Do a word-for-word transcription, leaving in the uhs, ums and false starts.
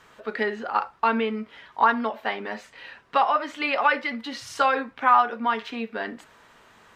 because I, I mean, I'm not famous. But obviously, I'm just so proud of my achievements.